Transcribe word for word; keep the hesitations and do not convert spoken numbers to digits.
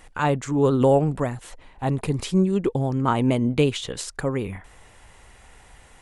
I drew a long breath and continued on my mendacious career.